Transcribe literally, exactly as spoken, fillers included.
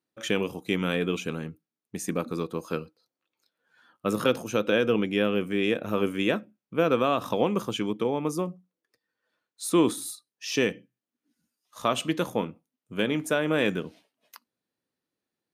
כשהם רחוקים מהעדר שלהם, מסיבה כזאת או אחרת. אז אחרי תחושת העדר מגיעה הרביעייה, הרביעייה, והדבר האחרון בחשיבותו הוא המזון. סוס שחש ביטחון ונמצא עם העדר,